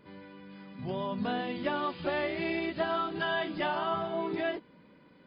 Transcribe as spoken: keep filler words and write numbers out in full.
我们要飞到那遥远